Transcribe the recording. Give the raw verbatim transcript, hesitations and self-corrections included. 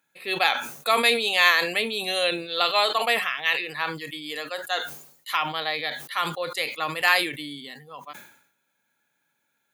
คือแบบก็ไม่มีงานไม่มีเงินแล้วก็ต้องไปหางานอื่นทำอยู่ดีแล้วก็จะทำอะไรกับทำโปรเจกต์เราไม่ได้อยู่ดีนึกออกปะ